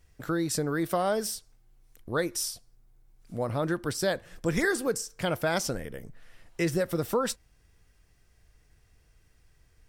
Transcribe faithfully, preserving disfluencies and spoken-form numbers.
increase in refis, rates, one hundred percent. But here's what's kind of fascinating is that for the first